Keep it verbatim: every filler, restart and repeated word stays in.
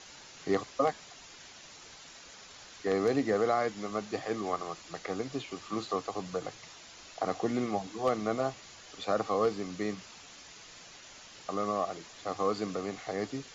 هي خد بالك جايبه لي جايبه لي عائد مادي حلو، وانا ما ما اتكلمتش في الفلوس لو تاخد بالك. انا كل الموضوع ان انا مش عارف اوازن بين، الله ينور عليك، مش عارف اوازن ما بين حياتي